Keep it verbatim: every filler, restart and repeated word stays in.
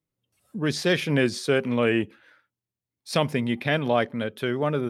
recession is certainly something you can liken it to. One of